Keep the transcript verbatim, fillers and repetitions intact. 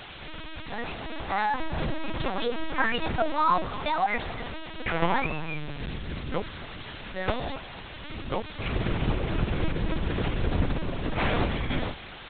Uh, can we hurry to the wall, Stellars? Come on. Nope. No. Nope.